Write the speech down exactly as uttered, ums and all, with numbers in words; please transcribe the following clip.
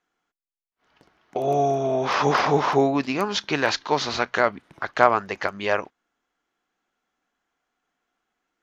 Oh, oh, oh, oh, digamos que las cosas acá acaban de cambiar